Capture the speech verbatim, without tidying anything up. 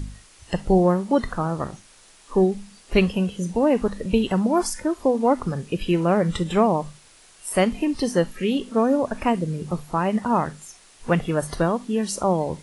A poor woodcarver, who, thinking his boy would be a more skilful workman if he learned to draw, sent him to the Free Royal Academy of Fine Arts when he was twelve years old.